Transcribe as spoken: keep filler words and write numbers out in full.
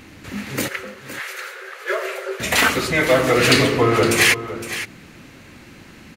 Přesně tak, tady se to spojuje.